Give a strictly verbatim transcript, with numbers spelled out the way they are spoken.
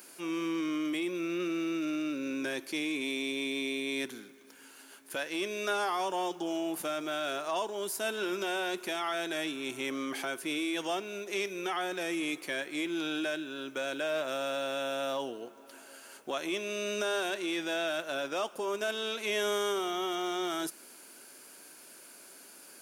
من نكير فإن أعرضوا فما أرسلناك عليهم حفيظا إن عليك إلا البلاغ وإنا إذا أذقنا الإنسان